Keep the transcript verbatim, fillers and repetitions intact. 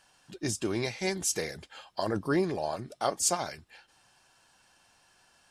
is doing a handstand on a green lawn outside.